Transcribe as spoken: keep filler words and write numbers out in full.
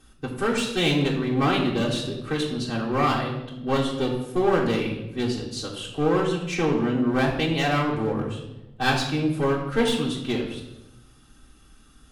The first thing that reminded us that Christmas had arrived was the four-day visits of scores of children rapping at our doors, asking for Christmas gifts.